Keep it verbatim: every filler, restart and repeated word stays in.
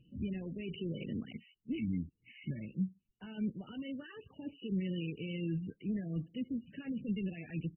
you know, way too late in life. Mm-hmm. Right. Um, my last question really is, you know, this is kind of something that I, I just